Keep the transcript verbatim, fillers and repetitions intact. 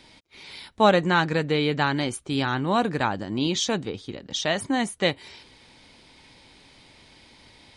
Pored nagrade jedanaesti januar grada Niša dve hiljade šesnaeste.